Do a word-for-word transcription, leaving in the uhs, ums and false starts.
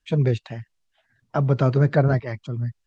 Option best है. अब बताओ तुम्हें करना क्या एक्चुअल में.